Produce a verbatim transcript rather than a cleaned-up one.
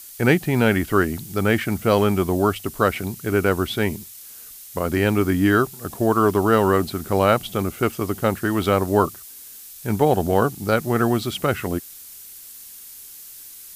In eighteen ninety-three, the nation fell into the worst depression it had ever seen. By the end of the year, a quarter of the railroads had collapsed and a fifth of the country was out of work. In Baltimore, that winter was especially